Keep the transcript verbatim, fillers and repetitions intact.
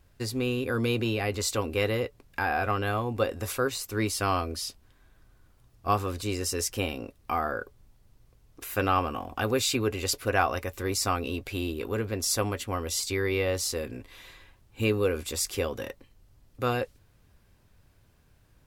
is me, or maybe I just don't get it. I, I don't know. But the first three songs off of Jesus is King are phenomenal. I wish she would have just put out like a three-song E P. It would have been so much more mysterious, and he would have just killed it. But